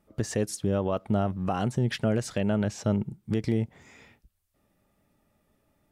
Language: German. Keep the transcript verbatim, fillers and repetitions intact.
besetzt. Wir erwarten ein wahnsinnig schnelles Rennen. Es sind wirklich